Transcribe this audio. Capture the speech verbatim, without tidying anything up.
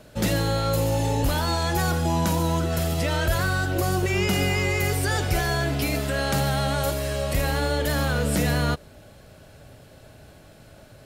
Jauh manapun jarak memisahkan kita, tiada siapa.